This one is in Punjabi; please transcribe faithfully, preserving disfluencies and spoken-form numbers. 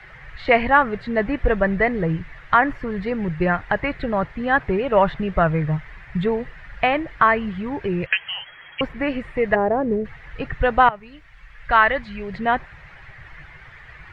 ਸ਼ਹਿਰਾਂ ਵਿੱਚ ਨਦੀ ਪ੍ਰਬੰਧਨ ਲਈ ਅਣਸੁਲਝੇ ਮੁੱਦਿਆਂ ਅਤੇ ਚੁਣੌਤੀਆਂ 'ਤੇ ਰੌਸ਼ਨੀ ਪਾਵੇਗਾ, ਜੋ ਐਨ ਆਈ ਯੂ ਏ ਉਸ ਦੇ ਹਿੱਸੇਦਾਰਾਂ ਨੂੰ ਇੱਕ ਪ੍ਰਭਾਵੀ ਕਾਰਜ ਯੋਜਨਾ